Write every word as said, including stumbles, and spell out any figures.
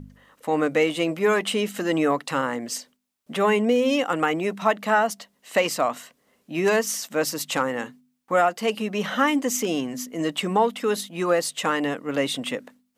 former Beijing bureau chief for the New York Times. Join me on my new podcast, Face Off, U S versus China, where I'll take you behind the scenes in the tumultuous U S China relationship.